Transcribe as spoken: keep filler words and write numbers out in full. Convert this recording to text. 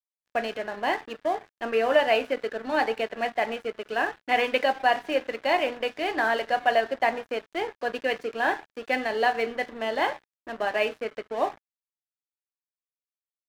பண்ணிட்டோம். நம்ம இப்போ நம்ம எவ்வளோ ரைஸ் எடுத்துக்கிறோமோ அதுக்கேற்ற மாதிரி தண்ணி சேர்த்துக்கலாம். நான் ரெண்டு கப் அரிசி எடுத்துருக்கேன். ரெண்டுக்கு நாலு கப் அளவுக்கு தண்ணி சேர்த்து கொதிக்க வச்சுக்கலாம். சிக்கன் நல்லா வெந்தது மேலே நம்ம ரைஸ் சேர்த்துக்குவோம்.